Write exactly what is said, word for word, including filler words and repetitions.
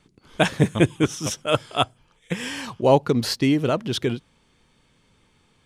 so, uh, welcome, Steve. And I'm just going to